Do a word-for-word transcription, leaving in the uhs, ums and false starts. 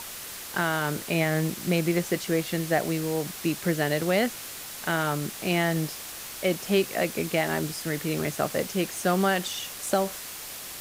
um, and maybe the situations that we will be presented with. Um, and it take, like, again, I'm just repeating myself. It takes so much self